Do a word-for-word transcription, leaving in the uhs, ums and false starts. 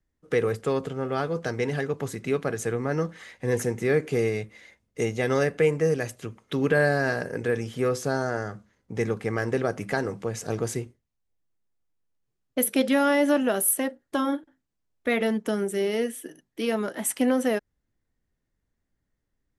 pero esto otro no lo hago, también es algo positivo para el ser humano en el sentido de que eh, ya no depende de la estructura religiosa de lo que manda el Vaticano, pues algo así. Es que yo eso lo acepto, pero entonces, digamos, es que no sé.